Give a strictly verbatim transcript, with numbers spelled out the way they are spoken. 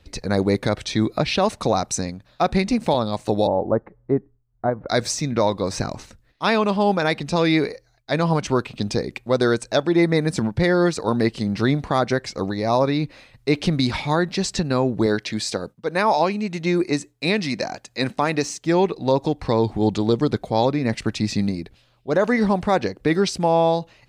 and I wake up to a shelf collapsing, a painting falling off the wall. Like it, I've I've seen it all go south. I own a home, and I can tell you, I know how much work it can take. Whether it's everyday maintenance and repairs or making dream projects a reality, it can be hard just to know where to start. But now all you need to do is Angie that and find a skilled local pro who will deliver the quality and expertise you need. Whatever your home project, big or small,